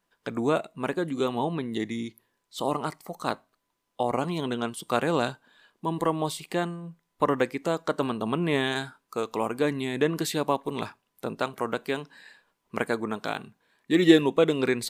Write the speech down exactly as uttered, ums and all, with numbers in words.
Kedua, mereka juga mau menjadi seorang advokat, orang yang dengan sukarela mempromosikan produk kita ke teman-temannya, ke keluarganya, dan ke siapapun lah tentang produk yang mereka gunakan. Jadi jangan lupa dengerin